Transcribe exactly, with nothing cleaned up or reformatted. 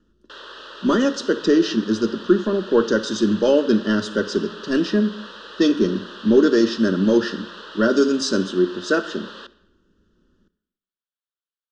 My expectation is that the prefrontal cortex is involved in aspects of attention, thinking, motivation, and emotion, rather than sensory perception.